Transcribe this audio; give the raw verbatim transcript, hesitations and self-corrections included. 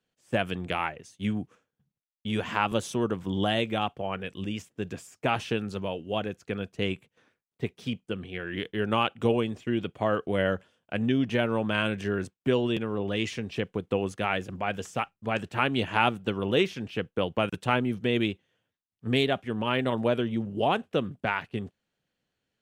seven guys. You you have a sort of leg up on at least the discussions about what it's going to take to keep them here. You're not going through the part where a new general manager is building a relationship with those guys, and by the by the time you have the relationship built, by the time you've maybe made up your mind on whether you want them back in